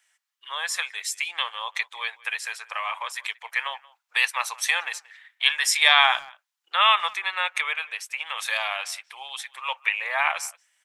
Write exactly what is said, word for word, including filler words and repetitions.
no es el destino, ¿no? Que tú entres a ese trabajo, así que ¿por qué no ves más opciones? Y él decía, no, no tiene nada que ver el destino, o sea, si tú, si tú lo peleas,